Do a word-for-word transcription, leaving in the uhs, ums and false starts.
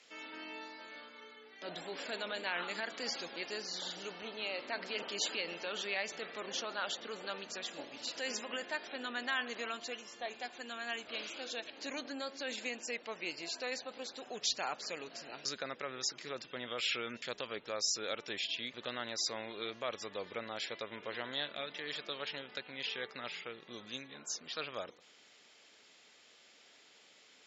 Dwóch fenomenalnych artystów. I to jest w Lublinie tak wielkie święto, że ja jestem poruszona, aż trudno mi coś mówić. To jest w ogóle tak fenomenalny wiolonczelista i tak fenomenalny pianista, że trudno coś więcej powiedzieć. To jest po prostu uczta absolutna. Muzyka naprawdę wysokich lot, ponieważ światowej klasy artyści. Wykonania są bardzo dobre na światowym poziomie, a dzieje się to właśnie w takim mieście jak nasz Lublin, więc myślę, że warto.